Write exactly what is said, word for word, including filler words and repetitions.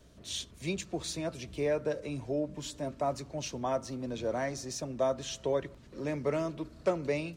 vinte por cento de queda em roubos tentados e consumados em Minas Gerais. Esse é um dado histórico. Lembrando também